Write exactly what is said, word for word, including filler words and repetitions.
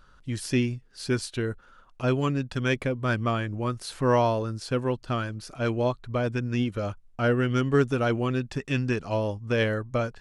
You see, sister, I wanted to make up my mind once for all, and several times I walked by the Neva. I remember that I wanted to end it all there, but